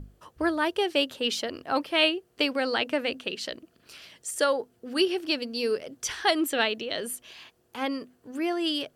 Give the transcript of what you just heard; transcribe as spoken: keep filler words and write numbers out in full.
were like a vacation, okay? They were like a vacation. So we have given you tons of ideas. And really,